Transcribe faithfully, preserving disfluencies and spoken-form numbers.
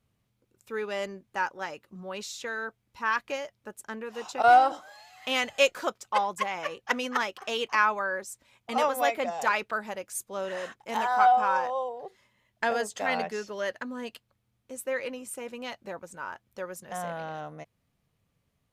threw in that like moisture packet that's under the chicken. Oh. And it cooked all day. I mean, like eight hours. And it oh was like God. a diaper had exploded in the oh. crock pot. I was oh, trying gosh. to Google it. I'm like, is there any saving it? There was not. There was no saving oh, it. Man.